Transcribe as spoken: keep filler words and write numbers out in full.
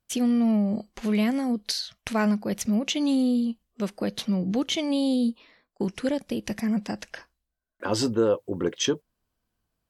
силно повлияна от това, на което сме учени, в което сме обучени, културата и така нататък. Аз за да облегча